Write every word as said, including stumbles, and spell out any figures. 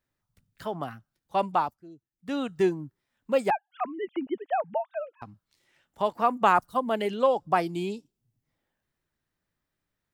เข้ามาความบาปคือดื้อดึงไม่อยากทำในสิ่งที่พระเจ้าบอกให้เราทำพอความบาปเข้ามาในโลกใบนี้